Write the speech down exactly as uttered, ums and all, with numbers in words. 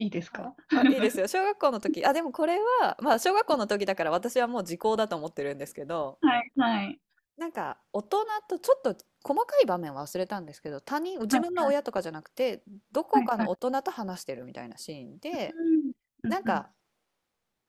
いいですか？あ、いいですよ。小学校の時、あ、でもこれは、まあ小学校の時だから私はもう時効だと思ってるんですけど、はいはい。なんか大人とちょっと細かい場面は忘れたんですけど、他人、自分のはいはい親とかじゃなくて、どこかはいはい。の大人と話してるみたいなシーンで、うんうんうんなんか